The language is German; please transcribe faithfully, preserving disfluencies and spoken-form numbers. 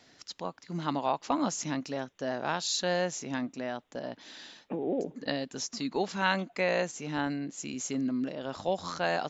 Das Praktikum haben wir angefangen. Also sie haben gelernt äh, waschen, sie haben gelernt äh, oh. äh, das Zeug aufhängen, sie, haben, sie sind am Lehren kochen. Also